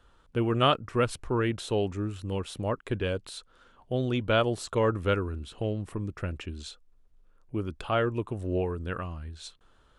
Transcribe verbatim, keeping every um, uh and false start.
They were not dress parade soldiers nor smart cadets, only battle-scarred veterans home from the trenches, with a tired look of war in their eyes.